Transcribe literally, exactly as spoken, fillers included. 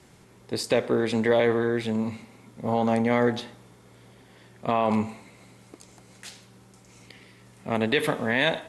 the steppers and drivers and the whole nine yards. Um, on a different rant,